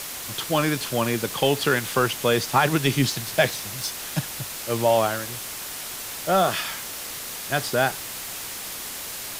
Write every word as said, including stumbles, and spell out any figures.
twenty to twenty. The Colts are in first place, tied with the Houston Texans. Of all irony. Ah, that's that.